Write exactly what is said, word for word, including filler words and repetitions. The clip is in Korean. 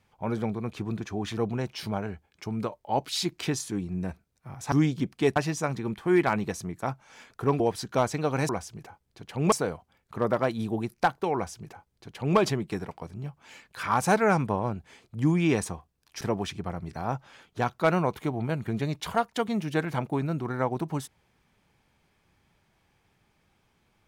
어느 정도는 기분도 좋으신 여러분의 주말을 좀 더 업시킬 수 있는 유의 깊게 사실상 지금 토요일 아니겠습니까? 그런 거 없을까 생각을 해서 올랐습니다. 저 정말 써요. 그러다가 이 곡이 딱 떠올랐습니다. 저 정말 재밌게 들었거든요. 가사를 한번 유의해서 들어보시기 바랍니다. 약간은 어떻게 보면 굉장히 철학적인 주제를 담고 있는 노래라고도 볼 수